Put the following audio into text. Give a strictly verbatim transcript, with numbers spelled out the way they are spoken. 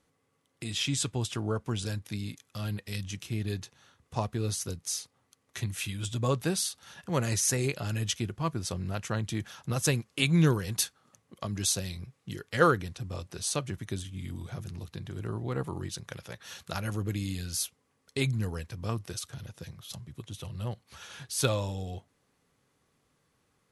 is she supposed to represent the uneducated populace that's confused about this? And when I say uneducated populace, I'm not trying to, I'm not saying ignorant. I'm just saying you're arrogant about this subject because you haven't looked into it or whatever reason kind of thing. Not everybody is ignorant about this kind of thing. Some people just don't know. So